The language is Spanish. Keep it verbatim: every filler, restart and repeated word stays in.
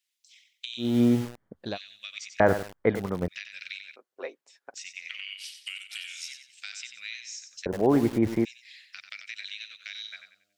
Y la U va a visitar el Monumental de River Plate. Así que fácil, fácil no es, va a ser muy difícil. Aparte de la liga local, la U